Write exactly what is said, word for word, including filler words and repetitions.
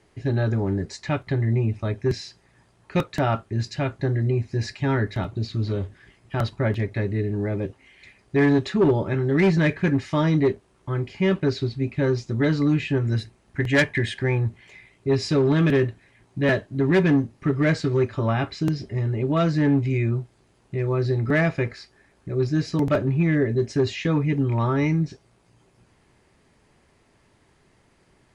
another one that's tucked underneath. Like this cooktop is tucked underneath this countertop. This was a house project I did in Revit. There's a tool, and the reason I couldn't find it on campus was because the resolution of the projector screen is so limited that the ribbon progressively collapses, and it was in view, it was in graphics. It was this little button here that says show hidden lines,